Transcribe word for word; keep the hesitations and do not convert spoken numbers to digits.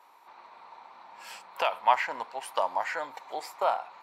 Так, машина пуста, машина-то пуста.